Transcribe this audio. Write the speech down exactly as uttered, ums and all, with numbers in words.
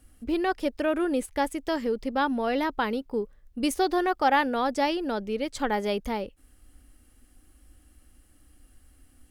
ଭିନ୍ନ କ୍ଷେତ୍ରରୁ ନିଷ୍କାସିତ ହେଉଥିବା ମଇଳା ପାଣିକୁ ବିଶୋଧନ କରା ନ ଯାଇ ନଦୀରେ ଛଡ଼ାଯାଇଥାଏ ।